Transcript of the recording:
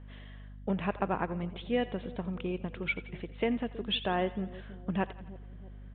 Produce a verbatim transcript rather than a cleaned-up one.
und hat aber argumentiert, dass es darum geht, Naturschutz effizienter zu gestalten und hat